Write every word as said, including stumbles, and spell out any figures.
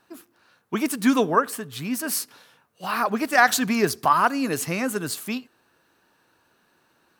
We get to do the works that Jesus, wow, we get to actually be his body and his hands and his feet.